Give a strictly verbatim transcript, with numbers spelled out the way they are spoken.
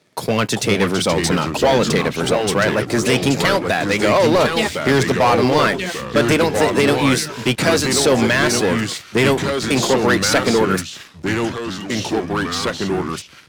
quantitative, quantitative results and not qualitative results, right? Like, because they can count that. They go, oh, look, here's the bottom line. But they don't th- they don't use, because it's so massive, they don't incorporate second orders. They don't incorporate second orders.